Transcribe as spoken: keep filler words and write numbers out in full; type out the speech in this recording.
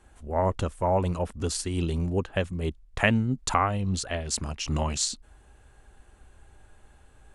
Water falling off the ceiling would have made ten times as much noise.